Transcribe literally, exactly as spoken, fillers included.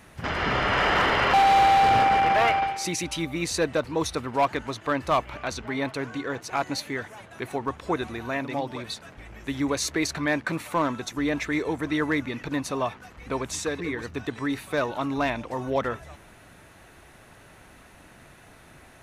C C T V said that most of the rocket was burnt up as it re-entered the Earth's atmosphere before reportedly landing in the Maldives. The U S Space Command confirmed its re-entry over the Arabian Peninsula, though it said here if the debris fell on land or water.